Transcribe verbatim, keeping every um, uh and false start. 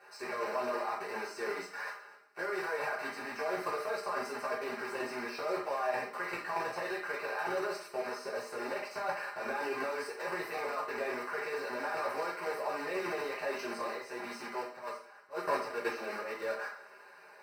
To go runner-up in the series. Very, very happy to be joined for the first time since I've been presenting the show by a cricket commentator, cricket analyst, former selector, a man who knows everything about the game of cricket, and a man I've worked with on many, many occasions on S A B C broadcasts, both on television and radio.